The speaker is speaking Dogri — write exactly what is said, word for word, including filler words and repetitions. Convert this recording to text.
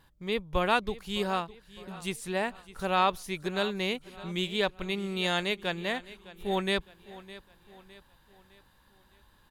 में बड़ा दुखी हा जिसलै खराब सिग्नल ने मिगी अपने ञ्याणे कन्नै फोनै